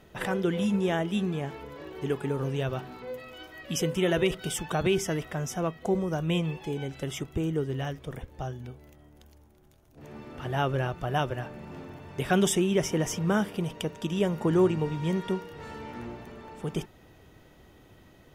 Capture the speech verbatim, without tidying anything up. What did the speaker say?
bajando línea a línea de lo que lo rodeaba, y sentir a la vez que su cabeza descansaba cómodamente en el terciopelo del alto respaldo. Palabra a palabra, dejándose ir hacia las imágenes que adquirían color y movimiento, fue testigo